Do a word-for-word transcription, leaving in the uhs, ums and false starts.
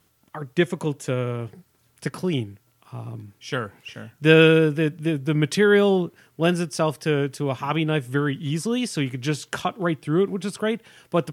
are difficult to to clean. Um, sure, sure. The, the the the material lends itself to to a hobby knife very easily, so you could just cut right through it, which is great. But the